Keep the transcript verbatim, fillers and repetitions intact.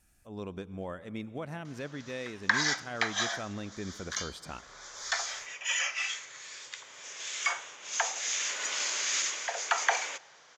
a little bit more. I mean, what happens every day is a new retiree gets on LinkedIn for the first time.